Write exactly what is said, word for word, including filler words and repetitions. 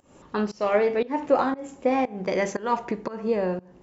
I'm sorry but you have to understand that there's a lot of people here